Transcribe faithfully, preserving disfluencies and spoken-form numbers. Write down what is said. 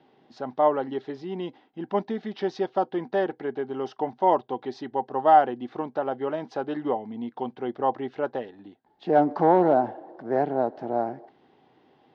San Paolo agli Efesini, il pontefice si è fatto interprete dello sconforto che si può provare di fronte alla violenza degli uomini contro i propri fratelli. C'è ancora guerra tra